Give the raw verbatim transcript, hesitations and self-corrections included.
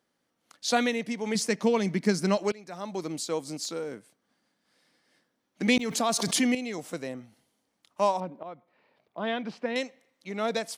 So many people miss their calling because they're not willing to humble themselves and serve. The menial tasks are too menial for them. Oh, I, I understand. You know, that's